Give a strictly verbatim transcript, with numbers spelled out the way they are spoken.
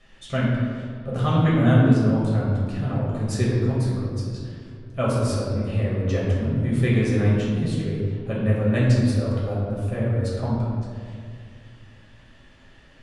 strength. But the hungry man does not and cannot consider consequences, else the certain hairy gentleman who figures in ancient history had never lent himself to that nefarious compact.